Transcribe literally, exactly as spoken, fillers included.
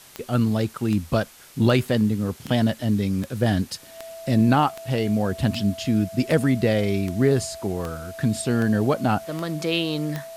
unlikely but life-ending or planet-ending event, and not pay more attention to the everyday risk or concern or whatnot. The mundane.